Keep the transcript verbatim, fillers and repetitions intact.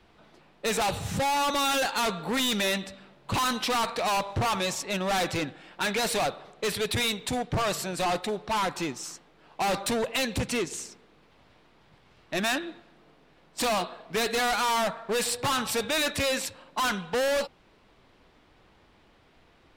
is a formal agreement, contract, or promise in writing. And guess what? It's between two persons or two parties or two entities. Amen? So there, there are responsibilities on both